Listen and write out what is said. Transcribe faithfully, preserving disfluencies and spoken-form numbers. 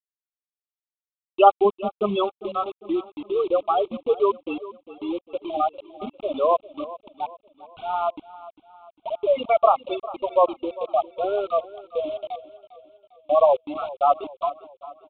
De acordo com o caminhão que está no vídeo, ele é o mais inferior que tem. E esse caminhão lá é muito melhor. Quando ele vai para frente, fica um modo de passando, moralzinho, sabe?